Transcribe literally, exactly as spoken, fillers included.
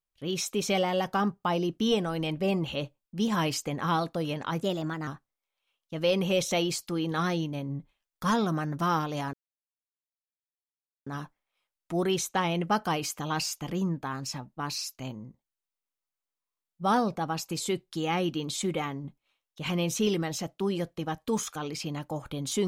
Ristiselällä kamppaili pienoinen venhe vihaisten aaltojen ajelemana, ja venheessä istui nainen kalman vaaleana, puristaen vakaista lasta rintaansa vasten. Valtavasti sykki äidin sydän, ja hänen silmänsä tuijottivat tuskallisina kohden